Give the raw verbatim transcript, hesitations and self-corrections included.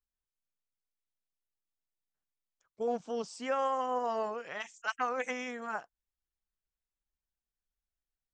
Confusión, esa misma.